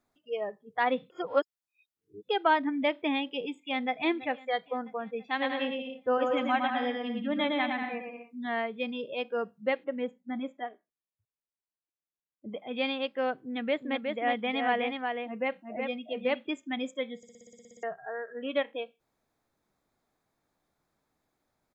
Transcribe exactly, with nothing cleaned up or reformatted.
की तारीफ। उसके बाद हम देखते हैं कि इसके अंदर अहम शख्सियत कौन कौन सी शामिल थी। तो इसमें मार्टिन लूथर किंग जूनियर शामिल थे, यानी एक बैप्टिस्ट मिनिस्टर, यानी एक बेसमेंट देने वाले देने वाले यानी कि बैप्टिस्ट मिनिस्टर जो लीडर थे।